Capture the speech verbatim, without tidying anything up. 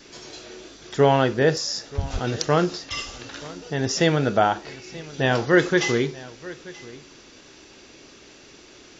drawn like this on the front, and the same on the back. Now very quickly,